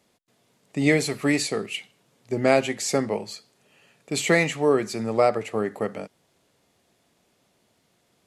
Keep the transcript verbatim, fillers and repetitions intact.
The years of research, the magic symbols, the strange words in the laboratory equipment.